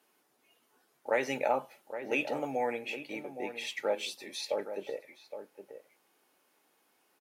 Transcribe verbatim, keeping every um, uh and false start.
Rising up Rising late up, in the morning, she gave a big stretch to start the day.